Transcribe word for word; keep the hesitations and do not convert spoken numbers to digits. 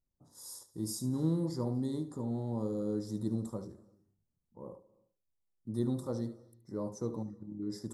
Et sinon, j'en mets quand euh, j'ai des longs trajets. Voilà. Des longs trajets. Genre, tu vois, quand je, je fais